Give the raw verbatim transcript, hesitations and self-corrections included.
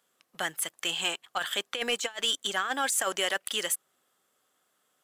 बन सकते हैं और खित्ते में जारी ईरान और सऊदी अरब की